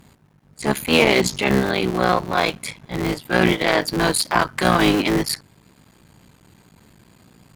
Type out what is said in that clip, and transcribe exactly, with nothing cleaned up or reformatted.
Sophia is generally well liked and is voted as most outgoing in the school.